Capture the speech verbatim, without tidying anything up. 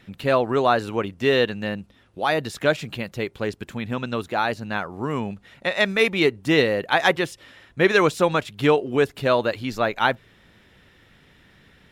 and Cale realizes what he did, and then why a discussion can't take place between him and those guys in that room. And, and maybe it did. I, I just – maybe there was so much guilt with Cale that he's like, I've